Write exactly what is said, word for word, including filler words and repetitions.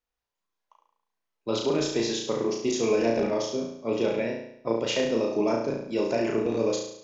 Les bones peces per rostir són la llata grossa, el jarret, el peixet de la culata i el tall rodó de l'escudella.